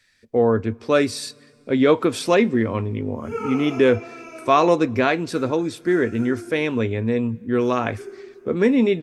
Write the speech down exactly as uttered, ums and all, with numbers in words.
or to place a yoke of slavery on anyone. You need to follow the guidance of the Holy Spirit in your family and in your life. But many need